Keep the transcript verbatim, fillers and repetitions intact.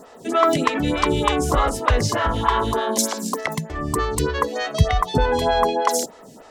Bohemian so special.